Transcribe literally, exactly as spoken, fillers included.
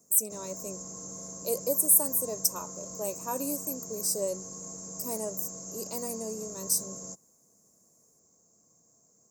You know, I think it, it's a sensitive topic. Like, how do you think we should kind of, and I know you mentioned